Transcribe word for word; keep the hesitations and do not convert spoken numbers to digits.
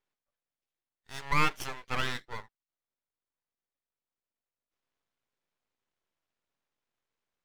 Imagine Dragon.